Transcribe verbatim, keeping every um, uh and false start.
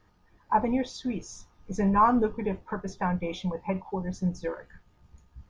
Avenir Suisse is a non-lucrative purpose foundation with headquarters in Zurich.